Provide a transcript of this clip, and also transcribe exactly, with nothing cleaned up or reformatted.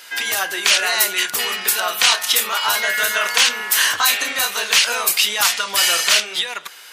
Piyada yürek, bugün biz azat kimi anadanırdın. Aydın yazılı önkü yahtamalardın.